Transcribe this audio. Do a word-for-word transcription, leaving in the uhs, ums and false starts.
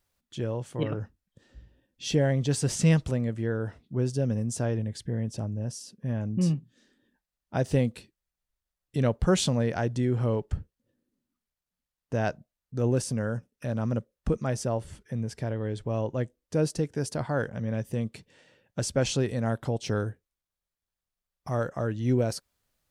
Jill, for yeah. sharing just a sampling of your wisdom and insight and experience on this. And mm. I think, you know, personally, I do hope that the listener, and I'm going to put myself in this category as well, like does take this to heart. I mean, I think especially in our culture, our, our U S